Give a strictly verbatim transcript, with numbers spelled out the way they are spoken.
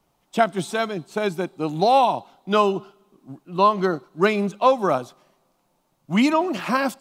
Chapter seven says that the law no longer reigns over us. We don't have